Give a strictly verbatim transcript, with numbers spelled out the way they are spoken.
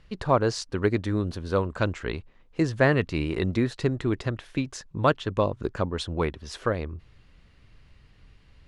He taught us the rigadoons of his own country. His vanity induced him to attempt feats much above the cumbersome weight of his frame.